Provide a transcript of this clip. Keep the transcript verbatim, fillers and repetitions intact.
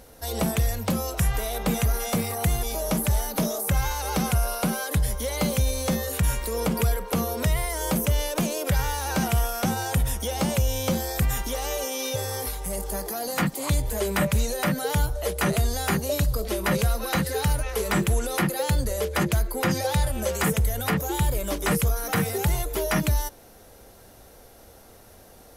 Baila lento, te pierdes conmigo a gozar, yeah, yeah. Tu cuerpo me hace vibrar, yeah, yeah, yeah, yeah. Está calentita y me pide más, es que en la disco te voy a guayar. Tiene un culo grande, espectacular, me dice que no pare, no pienso a que te ponga.